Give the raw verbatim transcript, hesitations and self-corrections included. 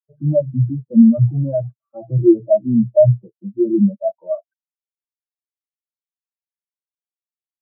Jakinak dituzten emakumeak jatorri eta adin tarte ezberdinetakoak.